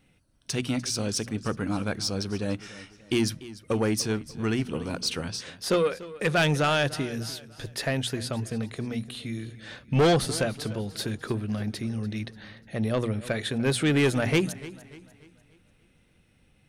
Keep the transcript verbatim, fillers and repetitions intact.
taking exercise, taking the appropriate amount of exercise every day is a way to relieve a lot of that stress. So if anxiety is potentially something that can make you more susceptible to COVID nineteen or indeed any other infection, this really isn't, I hate